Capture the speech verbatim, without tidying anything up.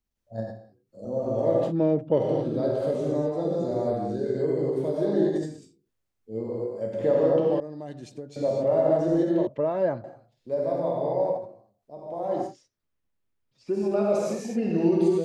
É uma ótima oportunidade de fazer novas amizades. Eu, eu, eu fazia isso. Eu, é porque agora eu estou morando mais distante da praia, mas eu ia para a praia, levava a bola, rapaz. Você não leva cinco minutos.